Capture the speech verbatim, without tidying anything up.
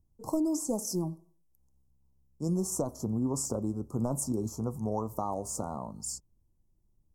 Prononciation. In this section, we will study the pronunciation of more vowel sounds.